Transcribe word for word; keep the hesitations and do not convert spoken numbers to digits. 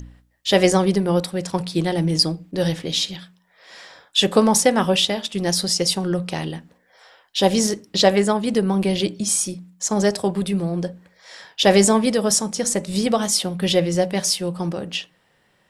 J'avais envie de me retrouver tranquille à la maison, de réfléchir. Je commençais ma recherche d'une association locale. J'avais, j'avais envie de m'engager ici, sans être au bout du monde. J'avais envie de ressentir cette vibration que j'avais aperçue au Cambodge.